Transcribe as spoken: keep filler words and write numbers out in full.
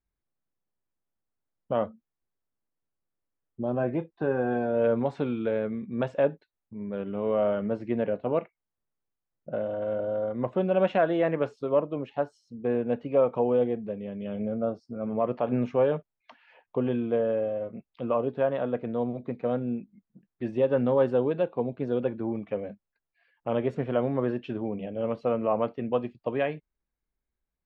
اه، ما انا جبت آه، ماسل آه، ماس اد، اللي هو ماس جينر يعتبر. آه، المفروض ان انا ماشي عليه يعني، بس برضه مش حاسس بنتيجه قويه جدا يعني يعني انا س- لما مريت عليه شويه، كل ال- اللي قريته يعني قال لك ان هو ممكن كمان بزياده، ان هو يزودك، هو ممكن يزودك دهون كمان. انا جسمي في العموم ما بيزيدش دهون، يعني انا مثلا لو عملت انبادي في الطبيعي